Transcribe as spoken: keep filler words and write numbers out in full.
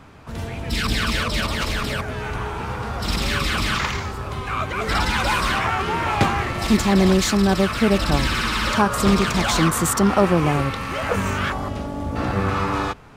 Contamination level critical. Toxin detection system overload.